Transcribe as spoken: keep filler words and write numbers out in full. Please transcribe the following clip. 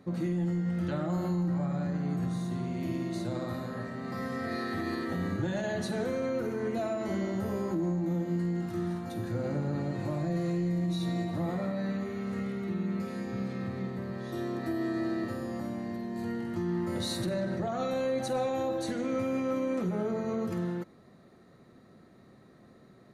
Walking down by the seaside, I met her young woman, took her by surprise. I stepped right up to